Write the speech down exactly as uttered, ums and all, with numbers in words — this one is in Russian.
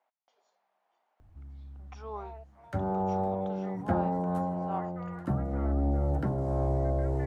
джой ты почему то живая после завтрака